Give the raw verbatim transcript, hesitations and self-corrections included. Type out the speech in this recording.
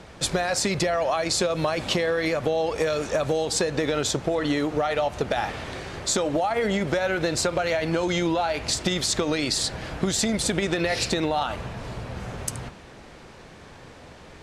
Massey, Darrell Issa, Mike Carey have all uh, have all said they're going to support you right off the bat. So why are you better than somebody I know you like, Steve Scalise, who seems to be the next in line?